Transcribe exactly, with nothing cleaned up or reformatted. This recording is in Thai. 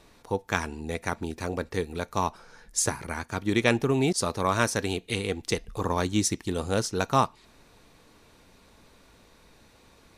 พบกันนะครับมีทั้งบันเทิงและก็สาระครับอยู่ด้วยกันตรงนี้สทรห้าสัตหีบ เอ เอ็ม เจ็ดร้อยยี่สิบ กิโลเฮิรตซ์แล้วก็